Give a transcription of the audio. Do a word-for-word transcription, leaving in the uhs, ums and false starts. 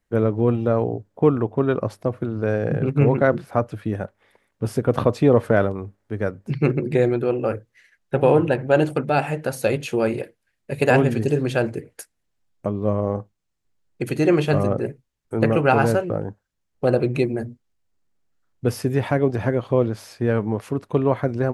جلاجولا وكله كل الأصناف ال- القواقع بتتحط فيها. بس كانت خطيرة فعلا بجد. جامد والله. طب اقول مم. لك بقى، ندخل بقى حته الصعيد شويه. اكيد عارف قول لي. الفطير المشلتت. الله. الفطير المشلتت آه ده تاكله المأكولات بالعسل بقى. ولا بالجبنه؟ بس دي حاجة ودي حاجة خالص، هي المفروض كل واحد ليها